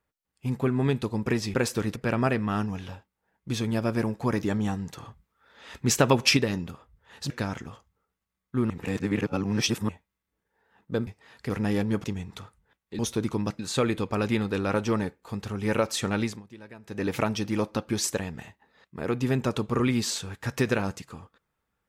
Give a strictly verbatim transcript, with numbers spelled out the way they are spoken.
In quel momento compresi presto che per amare Manuel bisognava avere un cuore di amianto. Mi stava uccidendo. Sbeccarlo. Lui non predevi la luna me. Ben che tornai al mio battimento. Il posto di combattere il solito paladino della ragione contro l'irrazionalismo dilagante delle frange di lotta più estreme. Ma ero diventato prolisso e cattedratico.